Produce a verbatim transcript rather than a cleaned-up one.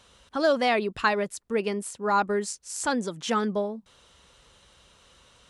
Hello there, you pirates, brigands, robbers, sons of John Bull.